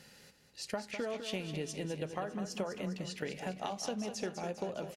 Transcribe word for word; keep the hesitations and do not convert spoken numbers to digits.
Structural changes in the department store industry have also made survival of